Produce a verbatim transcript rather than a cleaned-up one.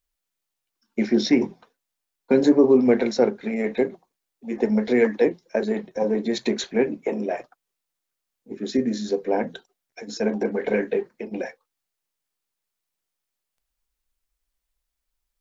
If you see, consumable metals are created with a material type as I, as I just explained, N lag. If you see, this is a plant, I select the material type N lag.